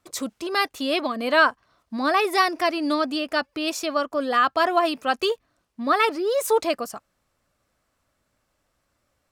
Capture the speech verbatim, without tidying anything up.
छुट्टीमा थिएँ भनेर मलाई जानकारी नदिएका पेसेवरको लापरवाहीप्रति मलाई रिस उठेको छ।